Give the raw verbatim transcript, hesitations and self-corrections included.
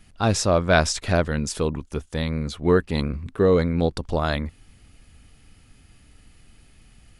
I saw vast caverns filled with the things, working, growing, multiplying.